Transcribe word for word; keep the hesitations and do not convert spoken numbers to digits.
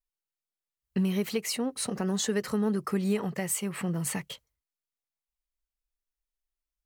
Mes réflexions sont un enchevêtrement de colliers entassés au fond d'un sac.